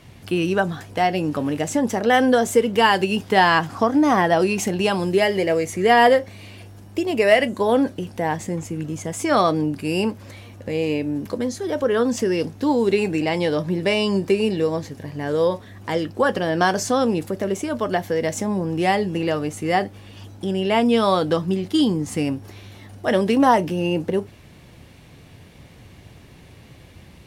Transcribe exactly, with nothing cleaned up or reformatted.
que íbamos a estar en comunicación charlando acerca de esta jornada. Hoy es el Día Mundial de la Obesidad. Tiene que ver con esta sensibilización que eh, comenzó ya por el once de octubre del año dos mil veinte, luego se trasladó al cuatro de marzo y fue establecido por la Federación Mundial de la Obesidad en el año dos mil quince. Bueno, un tema que preocupa